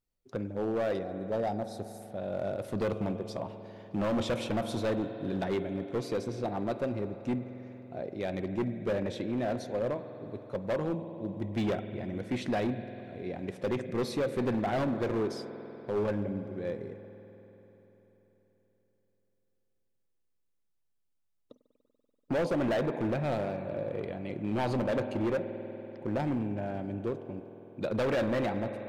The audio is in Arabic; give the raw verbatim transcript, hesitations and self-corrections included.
ان هو يعني ضيع نفسه في في دورتموند بصراحه، ان هو ما شافش نفسه زي اللعيبه. ان بروسيا اساسا عامه هي بتجيب يعني بتجيب ناشئين عيال صغيره وبتكبرهم وبتبيع، يعني ما فيش لعيب يعني في تاريخ بروسيا فضل معاهم غير رويس، هو اللي معظم اللعيبه كلها، يعني معظم اللعيبه الكبيره كلها من من دورتموند، ده دوري الماني عامه.